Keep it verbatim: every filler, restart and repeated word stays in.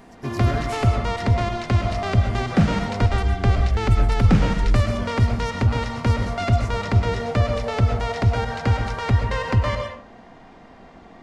It's very